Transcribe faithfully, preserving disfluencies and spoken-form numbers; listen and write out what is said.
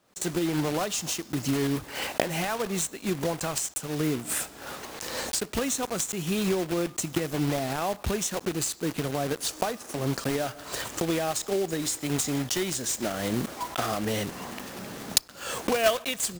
to be in relationship with you and how it is that you want us to live. So please help us to hear your word together now. Please help me to speak in a way that's faithful and clear, for we ask all these things in Jesus' name. Amen. Well, it's